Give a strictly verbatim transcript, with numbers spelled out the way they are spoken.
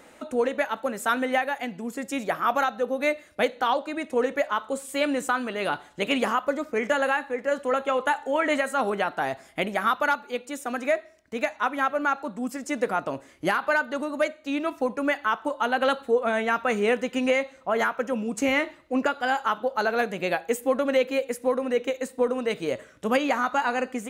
थोड़ी पे आपको निशान मिल जाएगा। एंड दूसरी चीज यहां पर आप देखोगे भाई ताऊ की भी थोड़ी पे आपको सेम निशान मिलेगा, लेकिन यहां पर जो फिल्टर लगा है फिल्टर थोड़ा क्या होता है ओल्ड जैसा हो जाता है। एंड यहां पर आप एक चीज समझ गए, ठीक है। अब यहां पर मैं आपको दूसरी चीज दिखाता हूं। यहां पर आप देखोगे भाई तीनों फोटो में आपको अलग अलग यहां पर हेयर दिखेंगे और यहां पर जो मूछें हैं उनका कलर आपको अलग अलग दिखेगा। इस फोटो में देखिए, इस फोटो में देखिए, इस फोटो में देखिए। तो भाई यहां पर अगर किसी